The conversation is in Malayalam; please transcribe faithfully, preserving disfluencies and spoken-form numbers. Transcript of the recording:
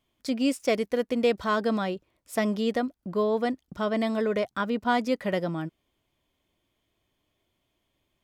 പോർച്ചുഗീസ് ചരിത്രത്തിന്റെ ഭാഗമായി സംഗീതം ഗോവൻ ഭവനങ്ങളുടെ അവിഭാജ്യ ഘടകമാണ്.